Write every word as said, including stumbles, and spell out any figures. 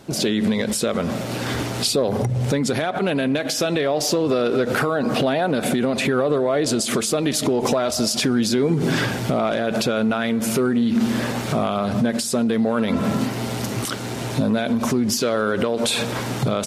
Wednesday evening at seven. So things that happen, and then next Sunday also the, the current plan, if you don't hear otherwise, is for Sunday school classes to resume uh, at uh, nine thirty uh, next Sunday morning. And that includes our adult uh,